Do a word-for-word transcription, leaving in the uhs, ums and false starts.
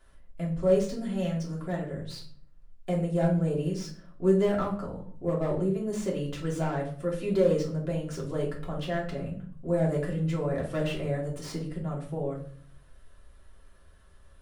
and placed in the hands of the creditors. And the young ladies, with their uncle, were about leaving the city to reside for a few days on the banks of Lake Pontchartrain, where they could enjoy a fresh air that the city could not afford.